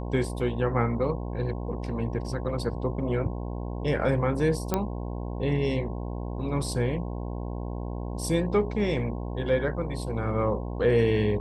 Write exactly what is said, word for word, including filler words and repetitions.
te estoy llamando eh, porque me interesa conocer tu opinión. Eh, además de esto, eh, no sé, siento que el aire acondicionado eh,